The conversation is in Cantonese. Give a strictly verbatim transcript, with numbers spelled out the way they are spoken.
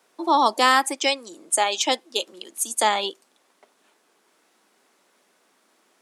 科學家即將研製出疫苗之際